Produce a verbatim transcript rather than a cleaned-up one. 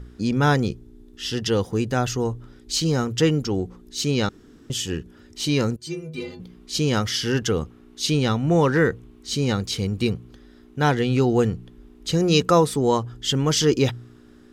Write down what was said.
伊玛尼。使者回答说，信仰真主，信仰天使，信仰经典，信仰使者，信仰末日，信仰前定。那人又问，请你告诉我什么是耶？